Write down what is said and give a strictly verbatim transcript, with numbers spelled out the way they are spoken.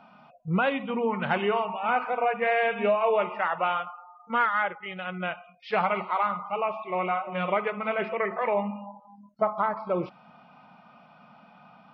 ما يدرون هل يوم آخر رجب يو أول شعبان، ما عارفين أن الشهر الحرام خلص لولا من رجب من الأشهر الحرم، فقاتلوا